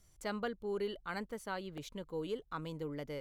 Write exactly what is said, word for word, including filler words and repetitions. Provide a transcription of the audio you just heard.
சம்பல்பூரில் அனந்தசாயி விஷ்ணு கோயில் அமைந்துள்ளது.